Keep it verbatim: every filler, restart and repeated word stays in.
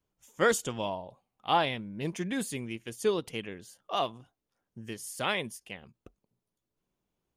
First of all, I am introducing the facilitators of this science camp.